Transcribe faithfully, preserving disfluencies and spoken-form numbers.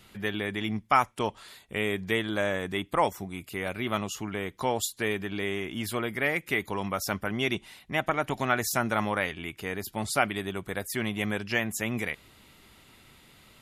del, dell'impatto eh, del, dei profughi che arrivano sulle coste delle isole greche. Colomba San Palmieri ne ha parlato con Alessandra Morelli, che è responsabile delle operazioni di emergenza in Grecia.